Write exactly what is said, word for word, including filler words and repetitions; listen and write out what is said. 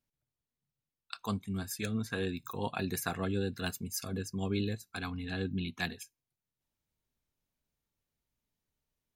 A continuación se dedicó al desarrollo de transmisores móviles para unidades militares.